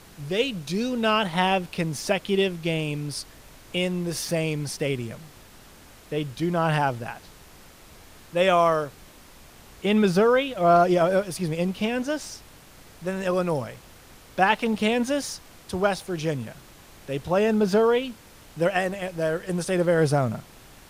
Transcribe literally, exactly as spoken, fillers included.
they do not have consecutive games in the same stadium. They do not have that. They are in Missouri, uh, yeah, excuse me, in Kansas, then in Illinois. Back in Kansas to West Virginia. They play in Missouri, they're in, they're in the state of Arizona.